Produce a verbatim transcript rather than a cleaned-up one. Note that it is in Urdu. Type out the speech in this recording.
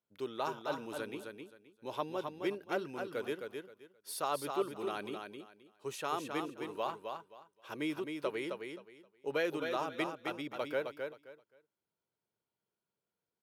عبداللہ المزنی، محمد بن المنکدر، ثابت البنانی، ہشام بن عروہ، حمید الطویل، عبید اللہ بن ابی بکر،